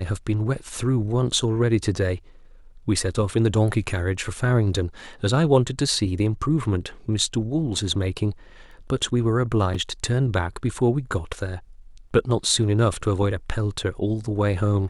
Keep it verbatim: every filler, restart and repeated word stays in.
have been wet through once already today. We set off in the donkey carriage for Farringdon, as I wanted to see the improvement Mister Walls is making, but we were obliged to turn back before we got there, but not soon enough to avoid a pelter all the way home.